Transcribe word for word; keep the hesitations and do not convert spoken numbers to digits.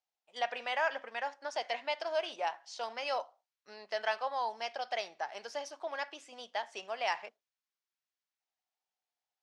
la primera, los primeros, no sé, tres metros de orilla son medio, mm, tendrán como un metro treinta. Entonces eso es como una piscinita sin oleaje.